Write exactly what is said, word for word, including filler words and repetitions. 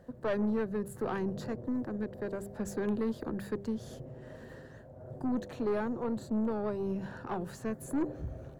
Bei mir willst du einchecken, damit wir das persönlich und für dich gut klären und neu aufsetzen.